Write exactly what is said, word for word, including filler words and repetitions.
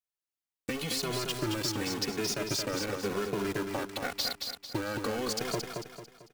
Thank you so much for listening to this episode of the Ripple Leader Podcast, where our goal is to help